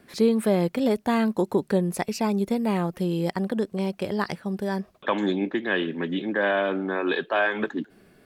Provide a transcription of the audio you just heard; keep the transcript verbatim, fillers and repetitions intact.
Riêng về cái lễ tang của cụ Kình xảy ra như thế nào thì anh có được nghe kể lại không thưa anh? Trong những cái ngày mà diễn ra lễ tang đó thì